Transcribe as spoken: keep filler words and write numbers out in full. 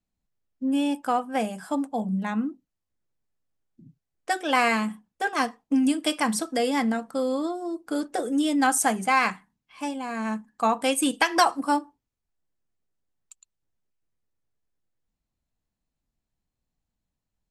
Nghe có vẻ không ổn lắm. Tức là tức là những cái cảm xúc đấy là nó cứ cứ tự nhiên nó xảy ra à? Hay là có cái gì tác động không?